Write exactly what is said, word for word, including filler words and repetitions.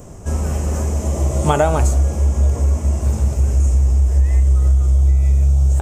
Mana mas?